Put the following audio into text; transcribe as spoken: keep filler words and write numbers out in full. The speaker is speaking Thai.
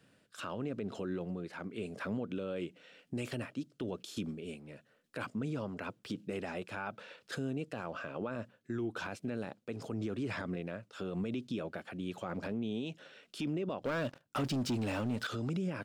เขาเนี่ยเป็นคนลงมือทำเองทั้งหมดเลยในขณะที่ตัวคิมเองเนี่ยกลับไม่ยอมรับผิดใดๆครับเธอเนี่ยกล่าวหาว่าลูคัสนั่นแหละเป็นคนเดียวที่ทำเลยนะเธอไม่ได้เกี่ยวกับคดีความครั้งนี้คิมได้บอกว่าเอาจริงๆแล้วเนี่ยเธอไม่ได้อยาก